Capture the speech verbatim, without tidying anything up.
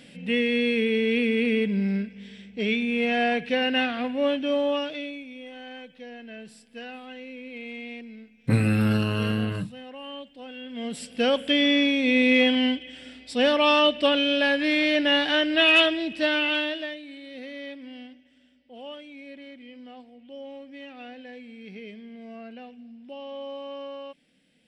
الدين إياك نعبد وإياك نستعين الصراط المستقيم صراط الذين أنعمت عليهم غير المغضوب عليهم ولا الضالين